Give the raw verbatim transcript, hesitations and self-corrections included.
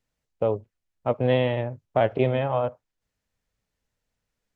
तो अपने पार्टी में और